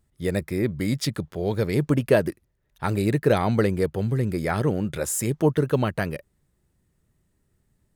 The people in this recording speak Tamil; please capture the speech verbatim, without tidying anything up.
எனக்கு பீச்சுக்கு போகவே பிடிக்காது. அங்க இருக்கிற ஆம்பளைங்க பொம்பளைங்க யாரும் டிரஸ்ஸே போட்டிருக்க மாட்டாங்க.